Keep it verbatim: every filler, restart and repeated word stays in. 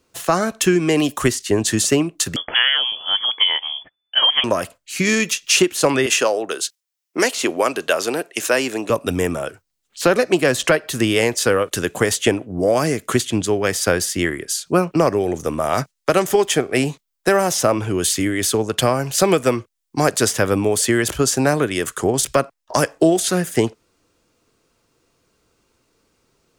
far too many Christians who seem to be like huge chips on their shoulders. Makes you wonder, doesn't it, if they even got the memo? So let me go straight to the answer to the question, why are Christians always so serious? Well, not all of them are, but unfortunately, there are some who are serious all the time. Some of them might just have a more serious personality, of course, but I also think